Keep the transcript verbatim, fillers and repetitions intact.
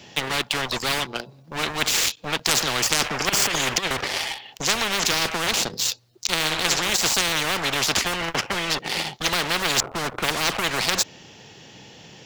right during development, which doesn't always happen, but let's say you do. Then we move to operations. And as we used to say in the Army, there's a term, you might remember this, called operator heads.